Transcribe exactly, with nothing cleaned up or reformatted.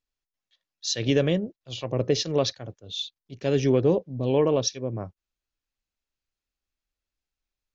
Seguidament es reparteixen les cartes, i cada jugador valora la seva mà.